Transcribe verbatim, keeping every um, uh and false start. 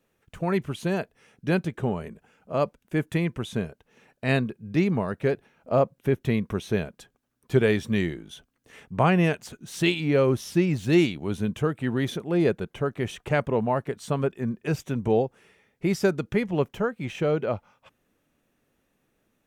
twenty percent. DentaCoin up fifteen percent. And D-Market up fifteen percent. Today's news. Binance C E O C Z was in Turkey recently at the Turkish Capital Market Summit in Istanbul. He said the people of Turkey showed a